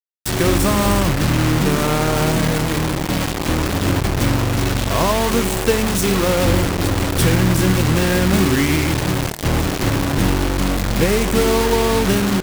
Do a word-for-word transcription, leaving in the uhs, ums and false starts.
Goes on by. All the things he loved turns into memory. They grow old and